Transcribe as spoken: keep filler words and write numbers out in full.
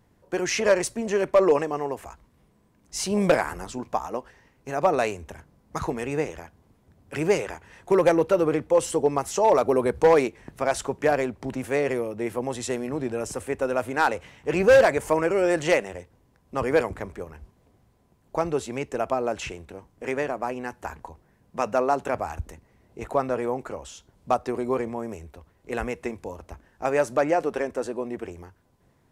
per riuscire a respingere il pallone, ma non lo fa. Si imbrana sul palo e la palla entra. Ma come Rivera? Rivera, quello che ha lottato per il posto con Mazzola, quello che poi farà scoppiare il putiferio dei famosi sei minuti della staffetta della finale. Rivera che fa un errore del genere. No, Rivera è un campione. Quando si mette la palla al centro, Rivera va in attacco, va dall'altra parte e quando arriva un cross, batte un rigore in movimento e la mette in porta. Aveva sbagliato trenta secondi prima.